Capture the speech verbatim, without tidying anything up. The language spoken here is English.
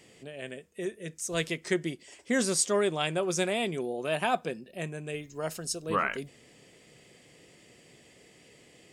And it, it it's like it could be, here's a storyline that was an annual that happened, and then they reference it later. Right. They,